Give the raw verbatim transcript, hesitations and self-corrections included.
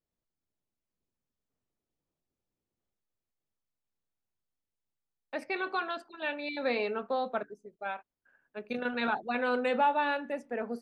Es que no conozco la nieve, no puedo participar. Aquí no neva. Bueno, nevaba antes, pero